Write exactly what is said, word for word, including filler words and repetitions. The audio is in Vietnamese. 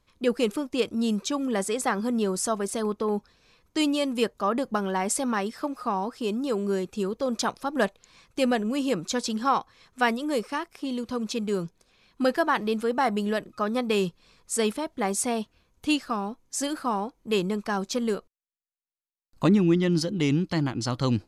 Điều khiển phương tiện nhìn chung là dễ dàng hơn nhiều so với xe ô tô. Tuy nhiên, việc có được bằng lái xe máy không khó khiến nhiều người thiếu tôn trọng pháp luật, tiềm ẩn nguy hiểm cho chính họ và những người khác khi lưu thông trên đường. Mời các bạn đến với bài bình luận có nhan đề Giấy phép lái xe, thi khó, giữ khó để nâng cao chất lượng. Có nhiều nguyên nhân dẫn đến tai nạn giao thông.